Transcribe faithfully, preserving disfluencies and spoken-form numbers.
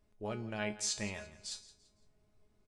One night stands.